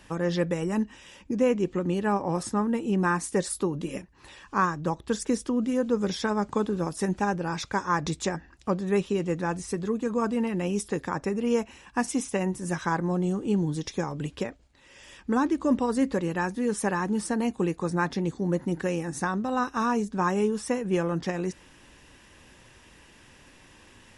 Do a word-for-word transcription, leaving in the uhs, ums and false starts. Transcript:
Žebeljan, gde je diplomirao osnovne i master studije, a doktorske studije dovršava kod docenta Draška Adžića. Od dve hiljade dvadeset druge. godine na istoj katedri je asistent za harmoniju i muzičke oblike. Mladi kompozitor je razvio saradnju sa nekoliko značajnih umetnika i ansambala, a izdvajaju se violončelist